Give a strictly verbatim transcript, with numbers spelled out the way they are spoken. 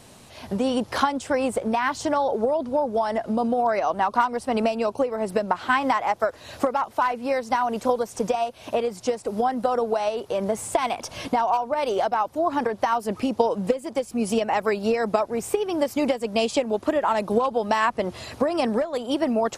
the country's national World War One memorial. Now, Congressman Emanuel Cleaver has been behind that effort for about five years now, and he told us today it is just one vote away in the Senate. Now, already about four hundred thousand people visit this museum every year, but receiving this new designation will put it on a global map and bring in really even more